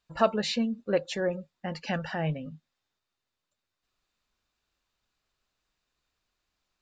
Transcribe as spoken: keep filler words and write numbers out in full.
publishing, lecturing, and campaigning.